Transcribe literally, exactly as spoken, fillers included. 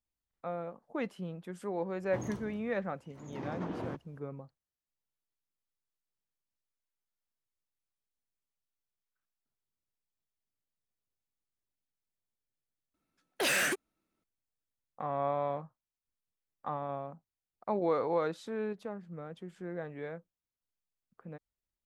呃，会听，就是我会在 Q Q 音乐上听。你呢？你喜欢听歌吗？啊啊啊！我我是叫什么？就是感觉。